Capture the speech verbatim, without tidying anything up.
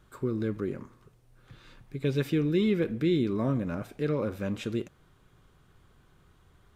equilibrium. Because if you leave it be long enough, it'll eventually